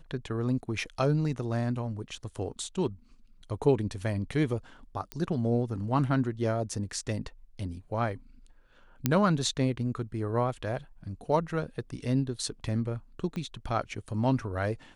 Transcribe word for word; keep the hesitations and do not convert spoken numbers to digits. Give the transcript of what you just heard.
to relinquish only the land on which the fort stood, according to Vancouver, but little more than one hundred yards in extent anyway. No understanding could be arrived at, and Quadra at the end of September took his departure for Monterey